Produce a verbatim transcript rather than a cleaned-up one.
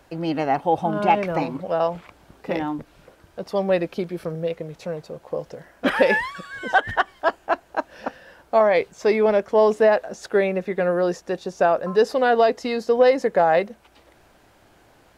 me to that whole home I deck know. thing. Well, okay. You know. That's one way to keep you from making me turn into a quilter. Okay. All right, so you want to close that screen if you're going to really stitch this out. And this one I like to use the laser guide.